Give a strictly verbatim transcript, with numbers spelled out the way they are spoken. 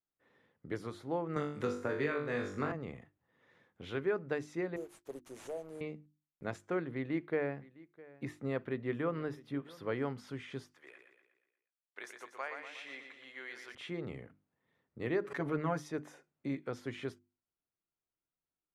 Безусловно, достоверное знание живет доселе в притязании на столь великое и с неопределенностью в своем существе. Приступающие к ее изучению нередко выносят и осуществляют